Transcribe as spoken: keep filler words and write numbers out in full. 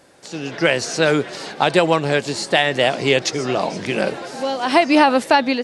Dress, so I don't want her to stand out here too long, you know. Well, I hope you have a fabulous